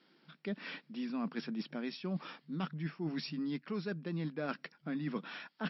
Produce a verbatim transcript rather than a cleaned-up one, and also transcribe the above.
Dix ans après sa disparition, Marc Dufaux vous signez Close-up Daniel Dark, un livre